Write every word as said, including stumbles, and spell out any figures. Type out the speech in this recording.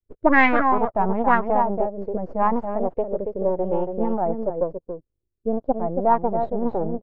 തമിഴ് രാജാവിന്റെ ശ്മശാന സ്ഥലത്തെ കുറിച്ചുള്ള ഒരു ലേഖനം വായിച്ചപ്പോൾ എനിക്ക് വല്ലാതെ വിഷമം തോന്നി.